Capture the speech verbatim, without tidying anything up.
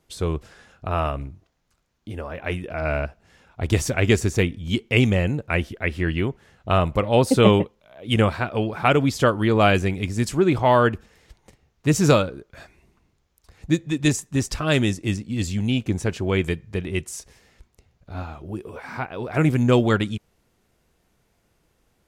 So, um, you know, I, I, uh, I guess, I guess to say y- amen. I, I hear you. Um, but also, you know, how, how do we start realizing, because it's really hard. This is a, th- th- this, this time is, is, is unique in such a way that, that it's, uh, we, I don't even know where to eat.